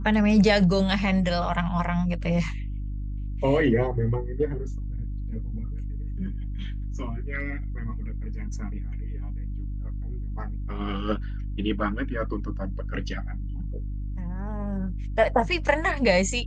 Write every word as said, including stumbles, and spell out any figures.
apa namanya jago ngehandle orang-orang gitu ya. Oh iya, memang ini harus jago banget ini. Soalnya memang udah kerjaan sehari-hari ya, dan juga kan memang eh, ini banget ya tuntutan pekerjaan gitu. Ah, ta- tapi pernah nggak sih